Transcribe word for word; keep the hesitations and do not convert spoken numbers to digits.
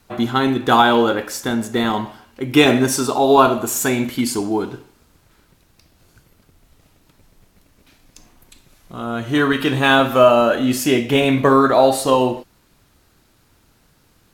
behind the dial that extends down. Again, this is all out of the same piece of wood. Uh, here we can have, uh, you see a game bird also